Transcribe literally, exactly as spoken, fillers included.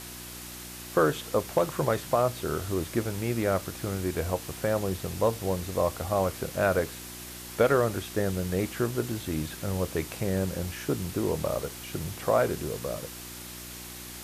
First, a plug for my sponsor, who has given me the opportunity to help the families and loved ones of alcoholics and addicts better understand the nature of the disease and what they can and shouldn't do about it, shouldn't try to do about it.